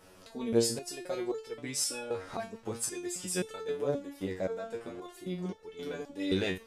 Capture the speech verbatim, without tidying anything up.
Universitățile care vor trebui să aibă porțile deschise într-adevăr de fiecare dată când vor fi grupurile de elevi